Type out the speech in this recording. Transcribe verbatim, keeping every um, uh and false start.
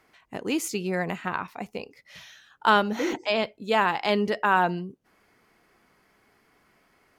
at least a year and a half, I think. Um, and yeah. And, um,